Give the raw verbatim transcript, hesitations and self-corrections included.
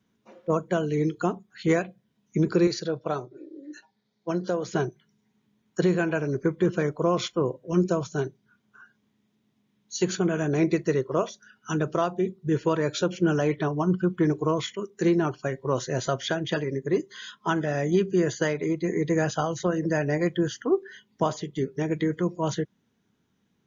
Total income here increased from one thousand three hundred fifty-five crores to one thousand six hundred ninety-three crores, and profit before exceptional item one hundred fifteen crores to three hundred five crores, a substantial increase. And uh, E P S side, it, it has also in the negatives to positive, negative to positive.